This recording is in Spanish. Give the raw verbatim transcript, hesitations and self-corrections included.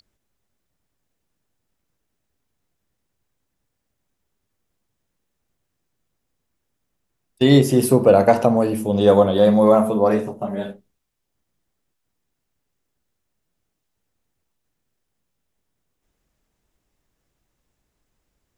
Sí, sí, súper, acá está muy difundido, bueno, y hay muy buenos futbolistas también.